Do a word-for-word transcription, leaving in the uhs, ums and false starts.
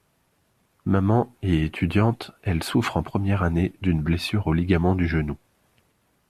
Maman et étudiante, elle souffre en première année d'une blessure au ligament du genou.